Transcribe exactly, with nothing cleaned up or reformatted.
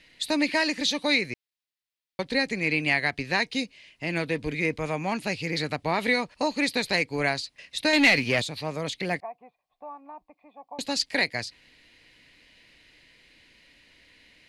Στο Μιχάλη Χρυσοχοΐδη. Την Ειρήνη Αγαπηδάκη, ενώ το Υπουργείο Υποδομών θα χειρίζεται από αύριο ο Χρήστος Ταϊκούρας. Στο Ενέργειας ο Θόδωρος Κυλακάκης, στο Ανάπτυξης ο Κώστας Κρέκας.